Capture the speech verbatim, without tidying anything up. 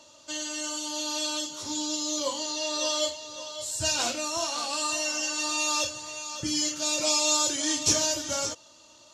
صحرا بیقراری کردم